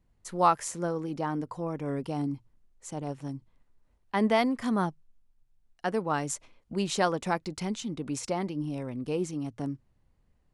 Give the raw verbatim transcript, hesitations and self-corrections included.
"To walk slowly down the corridor again," said Evelyn, "and then come up. Otherwise, we shall attract attention to be standing here and gazing at them."